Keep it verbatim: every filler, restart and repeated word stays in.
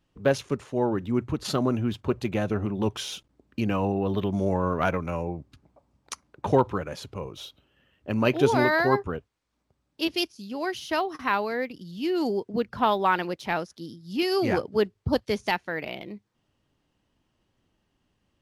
best foot forward. You would put someone who's put together, who looks, you know, a little more, I don't know, corporate, I suppose. And Mike doesn't or, look corporate. If it's your show, Howard, you would call Lana Wachowski. You yeah. would put this effort in.